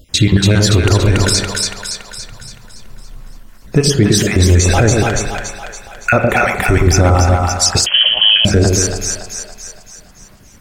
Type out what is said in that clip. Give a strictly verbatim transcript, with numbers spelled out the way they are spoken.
Universal Topics. This week's theme is hope. Upcoming themes are successes.